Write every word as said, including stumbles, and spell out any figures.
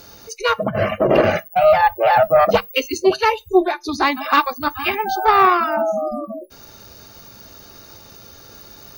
Ja, es ist nicht leicht, Fuhrwerk zu sein, aber es macht ehren Spaß.